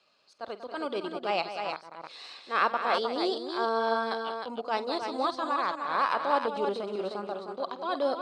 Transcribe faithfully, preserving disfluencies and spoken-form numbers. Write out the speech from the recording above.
Masker itu kan udah dibuka ya saya. Nah, apakah ini uh, pembukanya semua sama rata atau ada jurusan-jurusan tertentu atau ada